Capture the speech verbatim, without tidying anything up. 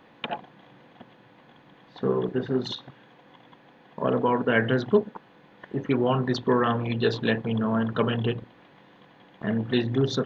So this is all about the address book. If you want this program, you just let me know and comment it, and please do subscribe.